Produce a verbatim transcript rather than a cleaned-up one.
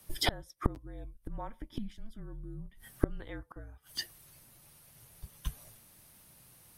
Test program, the modifications were removed from the aircraft.